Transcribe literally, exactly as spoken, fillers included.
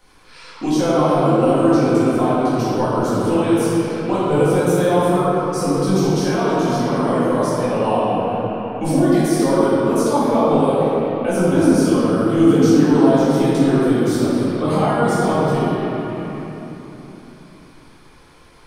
Will Chat help you leverage and identify potential partners and affiliates, what benefits they offer, some potential challenges you might run across, and a lot more. Before we get started, let's talk about belay. As a business owner, you eventually realize you can't do everything yourself, but hiring is complicated.